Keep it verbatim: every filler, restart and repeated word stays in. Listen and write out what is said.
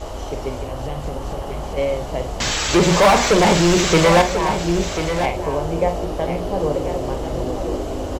che vedi la gente completamente, cioè io cose mai viste nella mai viste nell'ecco quando i gatti stanno in calore che mandano